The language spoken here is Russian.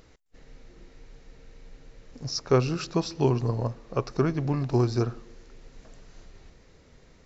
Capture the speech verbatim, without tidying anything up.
скажи что сложного открыть бульдозер